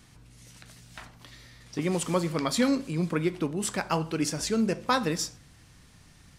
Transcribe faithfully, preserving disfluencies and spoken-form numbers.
Seguimos con más información y un proyecto busca autorización de padres